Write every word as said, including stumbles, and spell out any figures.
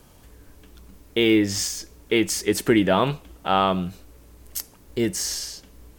is it's it's pretty dumb. Um, it's